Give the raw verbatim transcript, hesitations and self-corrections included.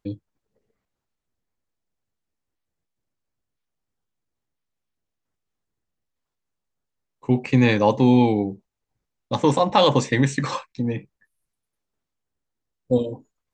네. 그렇긴 해. 나도, 나도 산타가 더 재밌을 것 같긴 해. 어.